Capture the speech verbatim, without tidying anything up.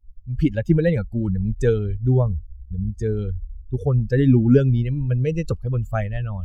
มึงผิดแล้วที่มาเล่นกับกูเนี่ยมึงเจอด้วงเดี๋ยวมึงเจอทุกคนจะได้รู้เรื่องนี้เนี่ยมันไม่ได้จบแค่บนไฟแน่นอน